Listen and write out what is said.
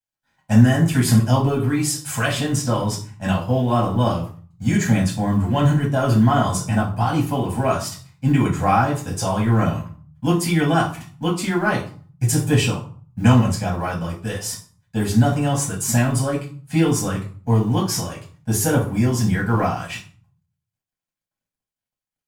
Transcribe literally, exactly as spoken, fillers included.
And then through some elbow grease, fresh installs, and a whole lot of love, you transformed one hundred thousand miles and a body full of rust into a drive that's all your own. Look to your left, look to your right. It's official. No one's got a ride like this. There's nothing else that sounds like, feels like, or looks like the set of wheels in your garage.